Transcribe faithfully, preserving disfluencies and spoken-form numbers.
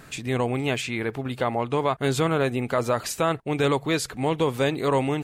și din România și Republica Moldova în zonele din Kazahstan, unde locuiesc moldoveni, români